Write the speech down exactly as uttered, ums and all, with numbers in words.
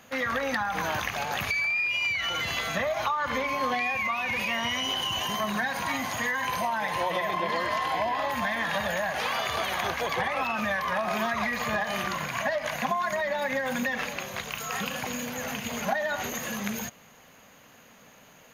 The arena. They are being led by the gang from Resting Spirit Clyde. Oh, oh man, look at that. Hang on there, girls. We're not used to that. Hey, come on right out here in the middle. Right up.